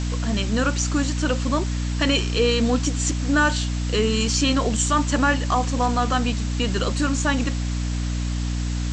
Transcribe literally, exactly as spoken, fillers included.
hani nöropsikoloji tarafının hani e, multidisipliner e, şeyini oluşturan temel alt alanlardan bir, biridir. Atıyorum sen gidip